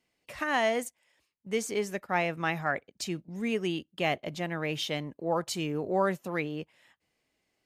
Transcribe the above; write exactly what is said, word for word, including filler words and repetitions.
because this is the cry of my heart, to really get a generation or two or three